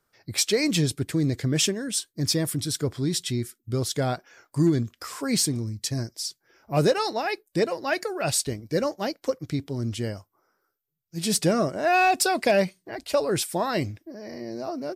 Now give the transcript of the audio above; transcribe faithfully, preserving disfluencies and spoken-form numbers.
Exchanges between the commissioners and San Francisco Police Chief Bill Scott grew increasingly tense. Oh, they don't like, they don't like arresting. They don't like putting people in jail. They just don't. Eh, it's okay. That killer's fine. Eh, no, no,